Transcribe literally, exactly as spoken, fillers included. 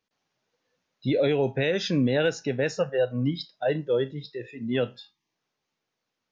Die europäischen Meeresgewässer werden nicht eindeutig definiert.